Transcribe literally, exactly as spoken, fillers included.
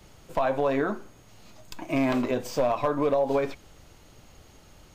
Five layer, and it's uh, hardwood all the way through.